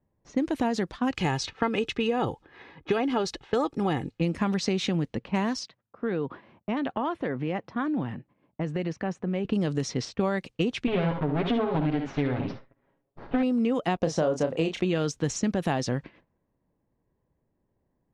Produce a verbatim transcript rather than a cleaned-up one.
Sympathizer podcast from H B O. Join host Philip Nguyen in conversation with the cast, crew, and author Viet Thanh Nguyen as they discuss the making of this historic H B O original limited series. Stream new episodes of H B O's The Sympathizer